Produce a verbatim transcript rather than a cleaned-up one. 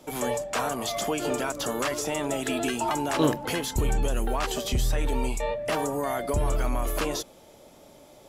Diamonds tweaking, got Tourette's and A D D. I'm not mm. a pipsqueak, better watch what you say to me. Everywhere I go, I got my fence.